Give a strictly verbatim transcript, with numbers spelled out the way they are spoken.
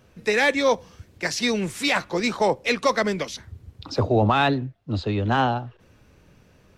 Literario que ha sido un fiasco, dijo el Coca Mendoza. Se jugó mal, no se vio nada.